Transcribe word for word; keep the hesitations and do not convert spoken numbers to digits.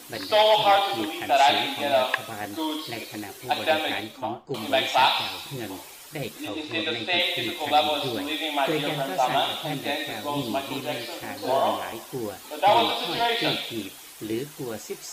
บรรดาแขกมีคำเสียงของรัฐบาลและคณะผู้บริหารของกลุ่มบริษัทดาวเฮืองได้เข้าร่วมในพิธีครั้งนี้ด้วยโดยยังก็สั่งท่านดังกล่าวนี้มีราคาเงินหลายกว่าหนึ่งร้อยเจ็ดสิบหรือกว่าสิบ